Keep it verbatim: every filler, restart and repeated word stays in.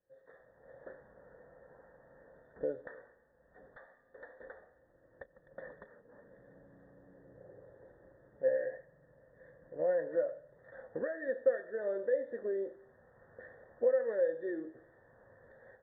Good. There. It lines up. We're ready to start drilling. Basically, what I'm going to do